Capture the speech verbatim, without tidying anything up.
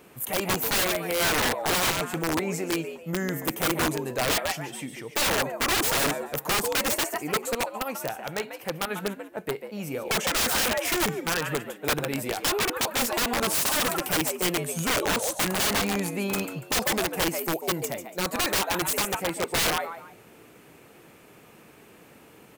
cable frame here, or allow you to more easily move the cables in the direction that suits your build, but also, of course, it aesthetically looks a lot nicer and makes cable management a bit easier, or should I say tube management a little bit easier. I'm going to put this on the side of the case in exhaust, and then use the bottom of the case for intake. Now to do that, I need to stand the case upright,